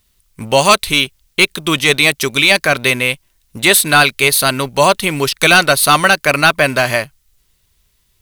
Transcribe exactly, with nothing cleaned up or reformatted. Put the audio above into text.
ਬਹੁਤ ਹੀ ਇੱਕ ਦੂਜੇ ਦੀਆਂ ਚੁਗਲੀਆਂ ਕਰਦੇ ਨੇ, ਜਿਸ ਨਾਲ ਕਿ ਸਾਨੂੰ ਬਹੁਤ ਹੀ ਮੁਸ਼ਕਿਲਾਂ ਦਾ ਸਾਹਮਣਾ ਕਰਨਾ ਪੈਂਦਾ ਹੈ।